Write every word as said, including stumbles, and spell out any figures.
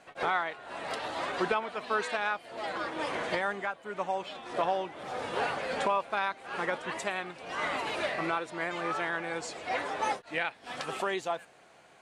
All right, we're done with the first half. Aaron got through the whole the whole twelve pack. I got through ten. I'm not as manly as Aaron is. Yeah, the phrase I've